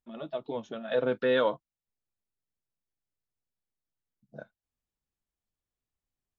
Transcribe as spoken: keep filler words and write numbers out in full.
Bueno, tal como suena, R P O.